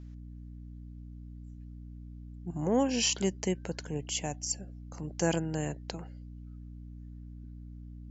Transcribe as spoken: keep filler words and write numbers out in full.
можешь ли ты подключаться к интернету